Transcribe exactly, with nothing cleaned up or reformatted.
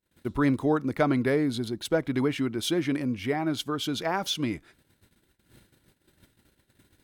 The Supreme Court in the coming days is expected to issue a decision in Janus versus AFSCME,